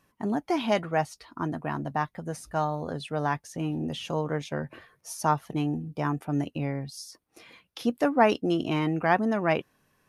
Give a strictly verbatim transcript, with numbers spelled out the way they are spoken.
And let the head rest on the ground. The back of the skull is relaxing, the shoulders are softening down from the ears. Keep the right knee in, grabbing the right